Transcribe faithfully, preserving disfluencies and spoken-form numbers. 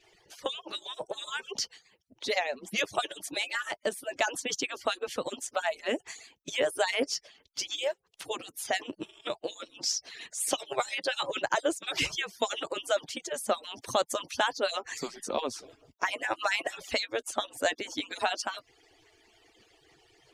Folge und äh, wir freuen uns mega. Ist eine ganz wichtige Folge für uns, weil ihr seid die Produzenten und Songwriter und alles Mögliche von unserem Titelsong Protz und Platte. So sieht's aus. Einer meiner Favorite Songs, seit ich ihn gehört habe.